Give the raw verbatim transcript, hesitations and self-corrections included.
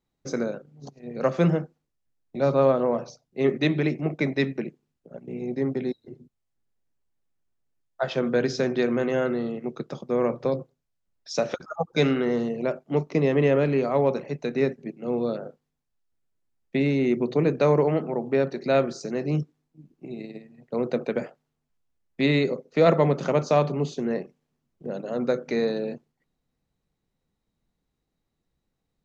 مثلا رافينها. لا طبعا هو احسن. ديمبلي، ممكن ديمبلي، يعني ديمبلي عشان باريس سان جيرمان يعني ممكن تاخد دوري ابطال. بس على فكره ممكن، لا ممكن يمين يامال يعوض الحته ديت بان هو في بطوله دوري امم اوروبيه بتتلعب السنه دي. إيه، لو انت متابعها، في في اربع منتخبات صعدوا النص النهائي. يعني عندك